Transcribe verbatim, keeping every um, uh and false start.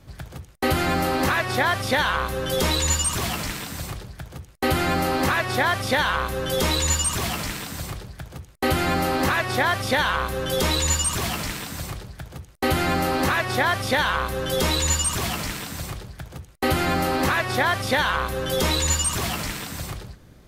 Cha-cha-cha! Cha-cha-cha! Cha-cha-cha! Cha-cha-cha! Cha-cha-cha!